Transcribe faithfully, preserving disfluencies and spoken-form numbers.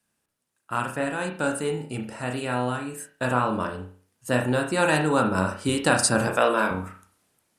Arferai Byddin Imperialaidd yr Almaen ddefnyddio'r enw yma hyd at y Rhyfel Mawr.